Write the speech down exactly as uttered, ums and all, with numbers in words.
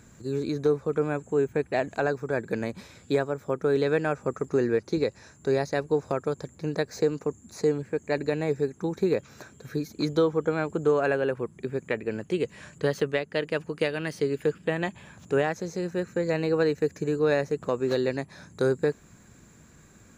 इस दो फोटो में आपको इफेक्ट ऐड अलग फोटो ऐड करना है। यहाँ पर फोटो इलेवन और फोटो ट्वेल्व है, ठीक है। तो यहाँ से आपको फोटो थर्टीन तक सेम सेम इफेक्ट ऐड करना है, इफेक्ट टू, ठीक है। तो फिर इस दो फोटो में आपको दो अलग अलग फोटो इफेक्ट ऐड करना है, ठीक है। तो ऐसे बैक करके आपको क्या करना है, सेक इफेक्ट पे आना है। तो यहाँ से सेक इफेक्ट पे जाने के बाद इफेक्ट थ्री को ऐसे कॉपी कर लेना है। तो इफेक्ट